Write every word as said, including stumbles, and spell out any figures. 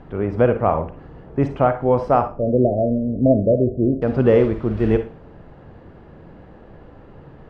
is very proud. This truck was up on the line Monday this week, and today we could deliver